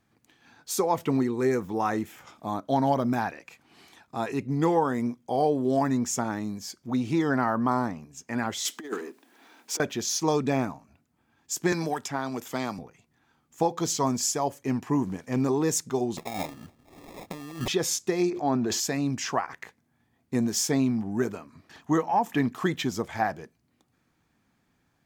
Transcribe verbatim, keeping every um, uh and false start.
So often we live life uh, on automatic, uh, ignoring all warning signs we hear in our minds and our spirit, such as slow down, spend more time with family, focus on self-improvement, and the list goes on. Just stay on the same track, in the same rhythm. We're often creatures of habit.